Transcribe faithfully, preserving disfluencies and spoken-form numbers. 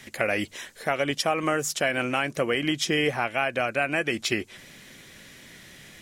کړی. ښاغلي چالمرز چینل ناین ته ویلي چې هغه ډاډه نه دی چې